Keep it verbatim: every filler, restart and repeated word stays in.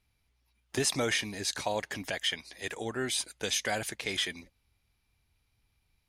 This motion is called convection; it orders the stratification.